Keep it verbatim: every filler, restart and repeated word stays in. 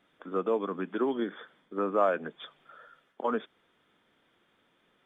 za dobrobit drugih, za zajednicu. Oni